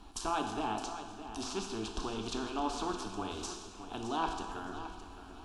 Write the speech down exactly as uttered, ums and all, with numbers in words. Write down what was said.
Besides that, the sisters plagued her in all sorts of ways, and laughed at her.